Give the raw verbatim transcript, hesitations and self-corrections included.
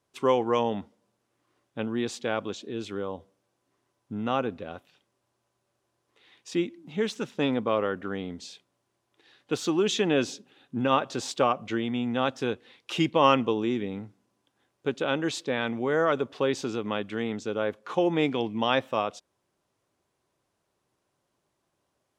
throw Rome and reestablish Israel, not a death. See, here's the thing about our dreams. The solution is not to stop dreaming, not to keep on believing, but to understand where are the places of my dreams that I've commingled my thoughts